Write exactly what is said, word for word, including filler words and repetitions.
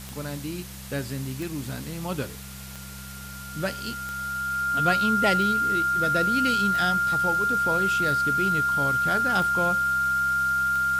کننده‌ای در زندگی روزانه ما داره و این و این دلیل و دلیل این امر تفاوت فاحشی است که بین کارکرد افکار